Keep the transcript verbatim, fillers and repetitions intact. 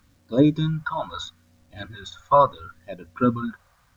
Clayton Thomas and his father had a troubled